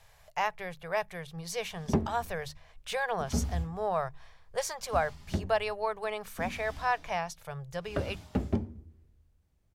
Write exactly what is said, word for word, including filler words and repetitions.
Actors, directors, musicians, authors, journalists, and more. Listen to our Peabody Award-winning Fresh Air podcast from W H...